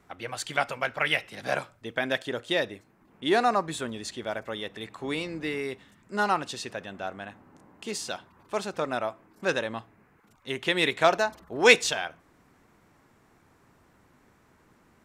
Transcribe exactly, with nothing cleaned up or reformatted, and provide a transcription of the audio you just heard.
Abbiamo schivato un bel proiettile, vero? Dipende a chi lo chiedi. Io non ho bisogno di schivare proiettili, quindi non ho necessità di andarmene. Chissà, forse tornerò, vedremo. Il che mi ricorda Witcher!